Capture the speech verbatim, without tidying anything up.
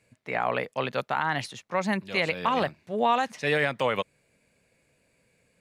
oli, oli tota äänestysprosentti, Joo, eli alle ihan, puolet. Se ei ole ihan toivottu.